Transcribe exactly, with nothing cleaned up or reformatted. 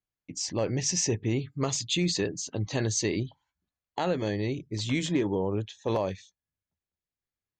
states like Mississippi, Massachusetts, and Tennessee, alimony is usually awarded for life.